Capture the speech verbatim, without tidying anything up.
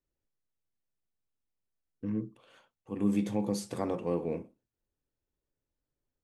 Mhm. Boah, Louis Vuitton kostet dreihundert Euro.